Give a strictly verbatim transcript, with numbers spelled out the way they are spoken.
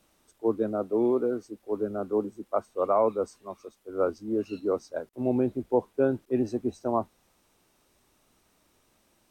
as coordenadoras e coordenadores de pastoral das nossas prelazias e dioceses. Um momento importante, eles é que estão à